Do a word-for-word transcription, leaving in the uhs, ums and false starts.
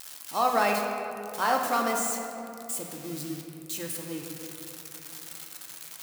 All right, I'll promise, said the Wuzu cheerfully.